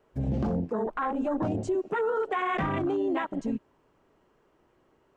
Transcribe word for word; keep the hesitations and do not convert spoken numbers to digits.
Go out of your way to prove that I mean nothing to you.